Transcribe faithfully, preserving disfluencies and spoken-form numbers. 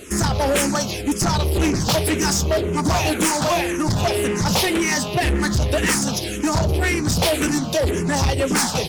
Top of home rate, you try to flee. Hope you got smoke, my bubble blew away. No coffin, I send your ass back, match up the essence. Your whole frame is folded in dough. Now how you reach it?